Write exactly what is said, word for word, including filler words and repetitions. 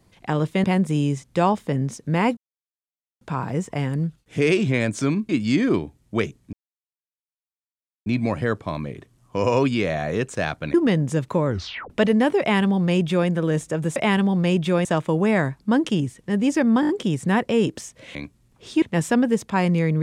chimpanzees, dolphins, magpies, and... Hey, handsome. Look at you. Wait. Need more hair pomade. Oh, yeah, it's happening. Humans, of course. But another animal may join the list of the animal may join self-aware. Monkeys. Now, these are monkeys, not apes. Now, some of this pioneering